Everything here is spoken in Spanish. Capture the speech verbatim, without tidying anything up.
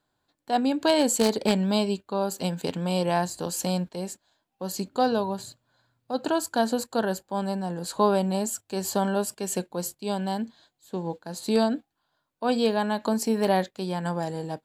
También puede ser en médicos, enfermeras, docentes o psicólogos. Otros casos corresponden a los jóvenes, que son los que se cuestionan su vocación o llegan a considerar que ya no vale la